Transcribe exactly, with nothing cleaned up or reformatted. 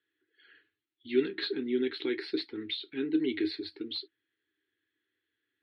Unix and Unix-like systems and Amiga systems